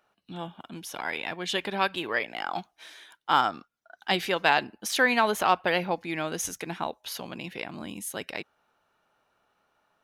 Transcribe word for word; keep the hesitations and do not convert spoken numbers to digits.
Oh, I'm sorry. I wish I could hug you right now. Um, I feel bad stirring all this up, but I hope you know this is going to help so many families. Like I